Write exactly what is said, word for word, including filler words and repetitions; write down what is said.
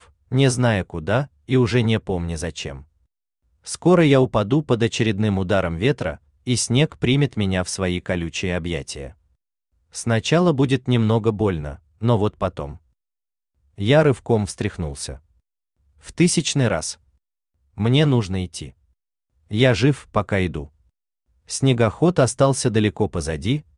не зная куда и уже не помня зачем. Скоро я упаду под очередным ударом ветра, и снег примет меня в свои колючие объятия. Сначала будет немного больно, но вот потом. Я рывком встряхнулся. В тысячный раз. Мне нужно идти. Я жив, пока иду. Снегоход остался далеко позади,